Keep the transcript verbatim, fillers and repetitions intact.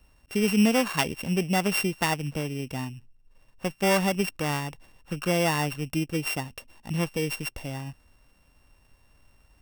She was a middle height and would never see five and thirty again. Her forehead was broad, her grey eyes were deeply set, and her face was pale.